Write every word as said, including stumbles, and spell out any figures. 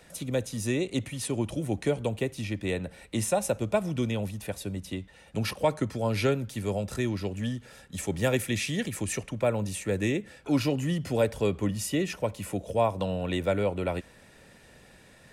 stigmatisés et puis ils se retrouvent au cœur d'enquêtes I G P N. Et ça, ça peut pas vous donner envie de faire ce métier. Donc je crois que pour un jeune qui veut rentrer aujourd'hui, il faut bien réfléchir, il faut surtout pas l'en dissuader. Aujourd'hui, pour être policier, je crois qu'il faut croire dans les valeurs de la République.